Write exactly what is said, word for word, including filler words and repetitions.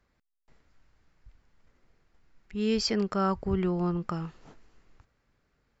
песенка акуленка